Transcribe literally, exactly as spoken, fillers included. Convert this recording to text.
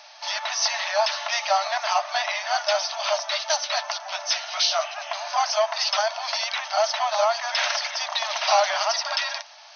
Hier bis hierher gegangen, hab mir erinnert, dass du hast nicht das Mettprinzip verstanden. Du fragst, ob ich mein Profil mit Asphalt lage, das ist die Frage. Hat's bei dir